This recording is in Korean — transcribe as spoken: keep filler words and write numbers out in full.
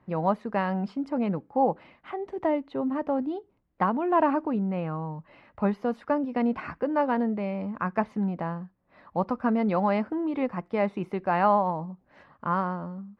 영어 수강 신청해 놓고 한두 달 좀 하더니 나 몰라라 하고 있네요. 벌써 수강 기간이 다 끝나가는데 아깝습니다. 어떻게 하면 영어에 흥미를 갖게 할 수 있을까요? 아,